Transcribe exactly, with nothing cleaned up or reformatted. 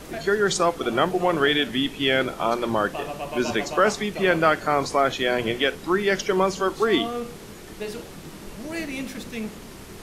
Secure yourself with the number one rated V P N on the market. Visit express V P N dot com slash yang and get three extra months for free. So, there's a really interesting